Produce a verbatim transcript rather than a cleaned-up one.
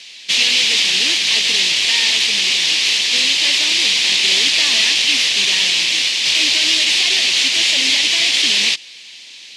Acciones de salud acreditadas en el país. Clínicas Downey, acreditada, inspirada en ti. En tu aniversario de Chip celular Galaxy M